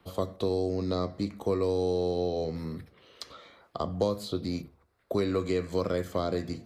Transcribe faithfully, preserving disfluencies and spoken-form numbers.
Ho fatto un piccolo mm, abbozzo di quello che vorrei fare di